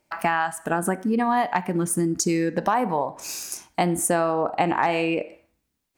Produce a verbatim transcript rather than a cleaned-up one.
podcast, but I was like, you know what? I can listen to the Bible. And so, and I,